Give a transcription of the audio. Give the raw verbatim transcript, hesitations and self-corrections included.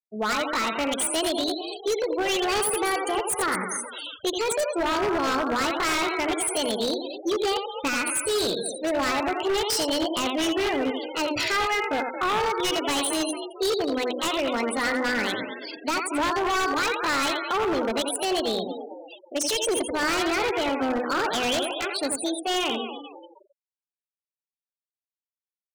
Wi-Fi from Xfinity, you could worry less about dead spots. Because with wall-to-wall Wi-Fi from Xfinity, you get fast speeds, reliable connection in every room, and power for all of your devices, even when everyone's online. That's wall-to-wall Wi-Fi only with Xfinity. Restrictions apply, not available in all areas. Actual speeds vary.